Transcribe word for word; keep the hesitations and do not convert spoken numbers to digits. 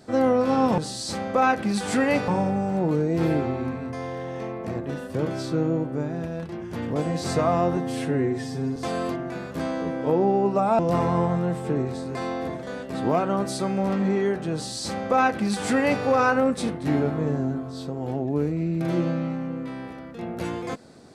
There alone, spike his drink away, and he felt so bad when he saw the traces of old life on their faces. So why don't someone here just spike his drink? Why don't you do him in some way?